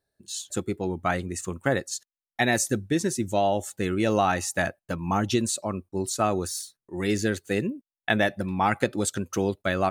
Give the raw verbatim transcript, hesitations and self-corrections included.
So people were buying these phone credits. And as the business evolved, they realized that the margins on Pulsa was razor thin and that the market was controlled by large